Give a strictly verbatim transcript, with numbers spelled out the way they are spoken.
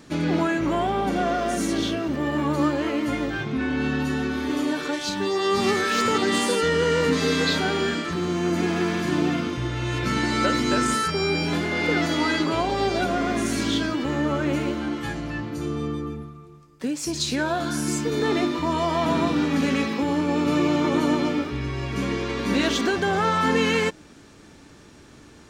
Мой голос живой, я хочу, чтобы слышал ты. Так тоскует мой голос живой. Ты сейчас далеко, далеко, между нами.